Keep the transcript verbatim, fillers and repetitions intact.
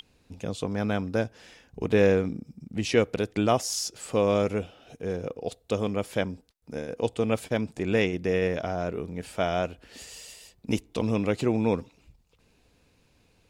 som jag nämnde. Och det, vi köper ett lass för eh, åttahundrafemtio lei. Det är ungefär nittonhundra kronor.